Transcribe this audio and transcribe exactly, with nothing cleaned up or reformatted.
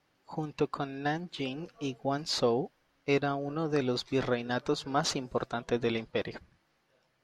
Junto con Nanjing y Guangzhou, era uno de los virreinatos más importantes del imperio.